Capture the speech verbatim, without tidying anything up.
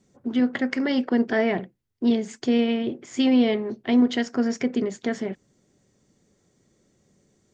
Yo creo que me di cuenta de algo, y es que si bien hay muchas cosas que tienes que hacer,